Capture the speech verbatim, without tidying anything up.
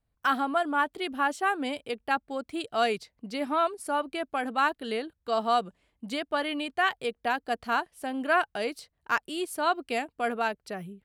आ हमर मातृभाषामे एकटा पोथी अछि जे हम सबकेँ पढ़बाक लेल कहब जे परिणीता एकटा कथा सङ्ग्रह अछि आ ई सबकेँ पढ़बाक चाही।